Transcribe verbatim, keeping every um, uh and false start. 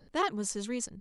That was his reason.